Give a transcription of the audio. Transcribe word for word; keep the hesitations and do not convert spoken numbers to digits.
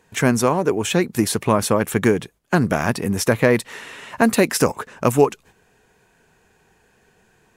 Trends are that will shape the supply side for good and bad in this decade, and take stock of what